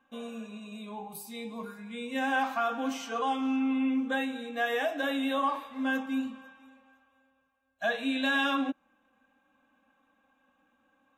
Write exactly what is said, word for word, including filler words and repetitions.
يرسل الرياح بشرا بين يدي رحمته أإله